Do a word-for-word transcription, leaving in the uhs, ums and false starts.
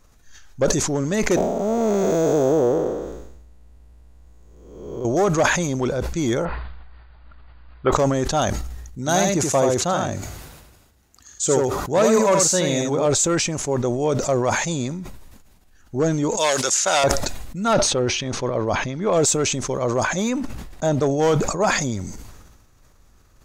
But if we make it, the word Rahim will appear, look how many times, ninety-five times. So why you are saying we are searching for the word Ar-Rahim when you are the fact not searching for Ar-Rahim? You are searching for Ar-Rahim and the word Rahim.